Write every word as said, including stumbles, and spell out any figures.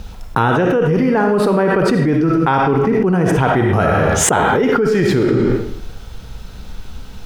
आज त धेरै लामो समयपछि विद्युत आपूर्ति पुनः स्थापित भयो। साह्रै खुसी छु।